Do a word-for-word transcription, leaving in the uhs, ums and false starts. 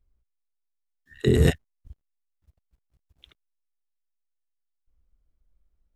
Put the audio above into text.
예.